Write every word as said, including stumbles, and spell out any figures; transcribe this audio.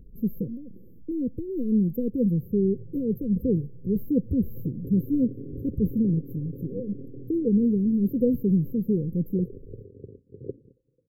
是什么？那当然，你在电子书要这样做不是不行，可是它不是那么直觉，所以我们人还是跟实体世界有一个接